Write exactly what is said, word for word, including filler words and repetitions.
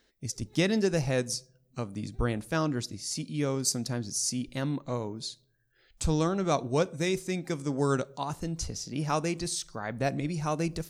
is to get into the heads of these brand founders, these C E Os, sometimes it's C M Os, to learn about what they think of the word authenticity, how they describe that, maybe how they define